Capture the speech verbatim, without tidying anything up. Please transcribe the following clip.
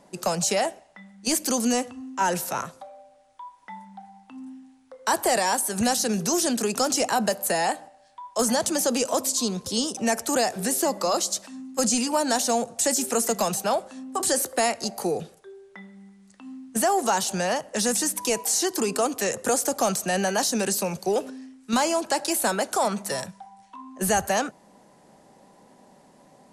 i kącie jest równy alfa. A teraz w naszym dużym trójkącie A B C oznaczmy sobie odcinki, na które wysokość podzieliła naszą przeciwprostokątną poprzez P i Q. Zauważmy, że wszystkie trzy trójkąty prostokątne na naszym rysunku mają takie same kąty. Zatem